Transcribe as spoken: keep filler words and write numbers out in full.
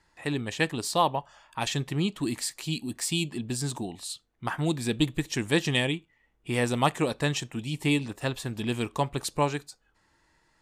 تحل المشاكل الصعبة عشان تميت وإكسيد البيزنس جولز. محمود is a big picture visionary. He has a micro attention to detail that helps him deliver complex projects